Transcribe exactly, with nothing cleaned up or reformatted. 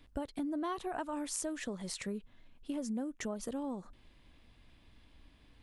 But in the matter of our social history, he has no choice at all.